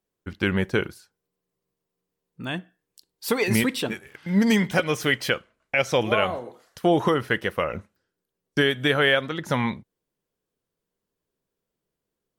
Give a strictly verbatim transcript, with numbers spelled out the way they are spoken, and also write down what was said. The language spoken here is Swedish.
ut ur mitt hus. Nej. Sw- switchen? Min, Nintendo Switchen. Jag sålde wow. den. två komma sju fick jag för den. Det, det har ju ändå liksom...